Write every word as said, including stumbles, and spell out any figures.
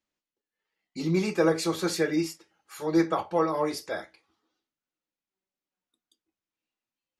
Il milite à l'Action socialiste, fondée par Paul Henri Spaak.